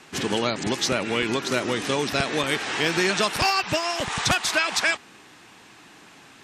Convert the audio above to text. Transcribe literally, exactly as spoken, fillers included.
To the left, looks that way, looks that way, throws that way, in the end zone. Caught ball, touchdown, Tampa.